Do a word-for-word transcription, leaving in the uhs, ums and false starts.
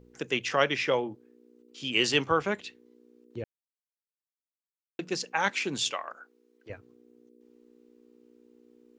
that they try to show he is imperfect. Yeah. Like this action star. Yeah.